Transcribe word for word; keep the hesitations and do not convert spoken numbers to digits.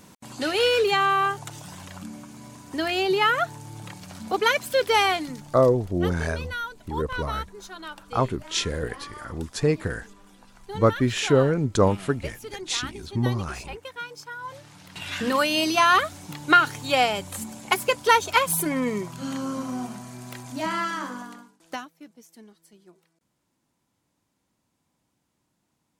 Noelia? Noelia? Wo bleibst du denn? Oh, well, he replied. Out of charity, I will take her. But be sure and don't forget that she is mine. Noelia, mach jetzt. Es gibt gleich Essen. Oh, ja. Dafür bist du noch zu jung.